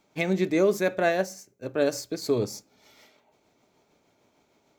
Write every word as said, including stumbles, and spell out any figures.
O reino de Deus é para essas, é para essas pessoas.